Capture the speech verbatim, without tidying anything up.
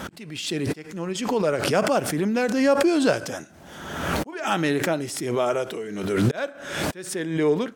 Bu tip işleri teknolojik olarak yapar. Filmlerde yapıyor zaten. Bu bir Amerikan istihbarat oyunudur der. Teselli olur.